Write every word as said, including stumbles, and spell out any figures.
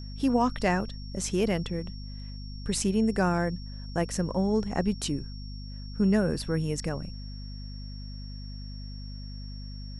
He walked out as he had entered, preceding the guard like some old habitué who knows where he is going.